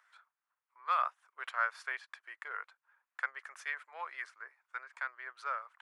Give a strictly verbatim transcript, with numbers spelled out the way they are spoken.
Mirth, which I have stated to be good, can be conceived more easily than it can be observed.